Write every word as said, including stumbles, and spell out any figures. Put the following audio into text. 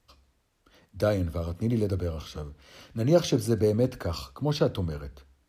די, ענבר, תני לי לדבר עכשיו. נניח שזה באמת כך, כמו שאת אומרת.